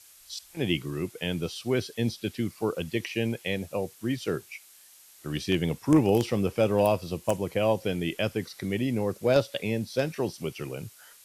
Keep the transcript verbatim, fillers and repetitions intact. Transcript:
Sanity Group, and the Swiss Institute for Addiction and Health Research. After receiving approvals from the Federal Office of Public Health and the Ethics Committee, Northwest and Central Switzerland,